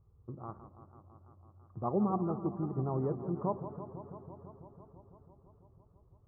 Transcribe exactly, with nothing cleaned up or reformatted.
und acht. Warum haben das so viele genau jetzt im Kopf?